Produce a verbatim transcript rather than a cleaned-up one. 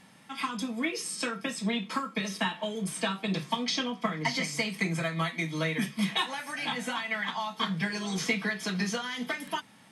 How to resurface, repurpose that old stuff into functional furnishing. I just save things that I might need later. Celebrity designer and author of Dirty Little Secrets of Design, Frank